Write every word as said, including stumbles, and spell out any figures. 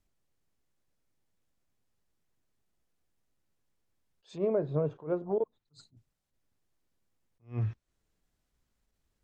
Sim, mas são escolhas boas. Hum.